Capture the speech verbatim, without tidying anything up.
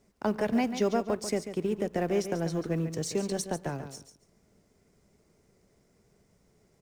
El carnet jove pot ser adquirit a través de les organitzacions estatals.